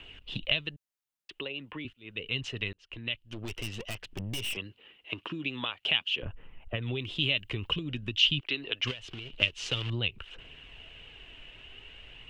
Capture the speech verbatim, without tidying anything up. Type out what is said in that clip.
He evidently explained briefly the incidents connected with his expedition, including my capture, and when he had concluded, the chieftain addressed me at some length.